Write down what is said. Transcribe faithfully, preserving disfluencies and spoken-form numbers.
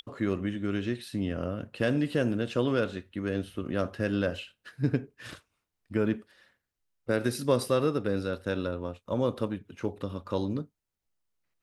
Akıyor bir göreceksin ya. Kendi kendine çalıverecek gibi enstrüman. Ya teller. Garip. Perdesiz baslarda da benzer teller var. Ama tabii çok daha kalını.